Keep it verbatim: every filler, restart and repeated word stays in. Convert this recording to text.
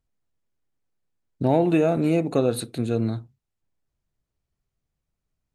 Ne oldu ya? Niye bu kadar sıktın canını?